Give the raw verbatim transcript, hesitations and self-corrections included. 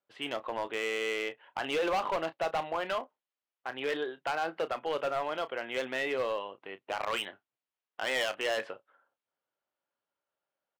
Sí, no, es como que a nivel bajo no está tan bueno, a nivel tan alto tampoco está tan bueno, pero a nivel medio te, te arruina. A mí me divertía eso.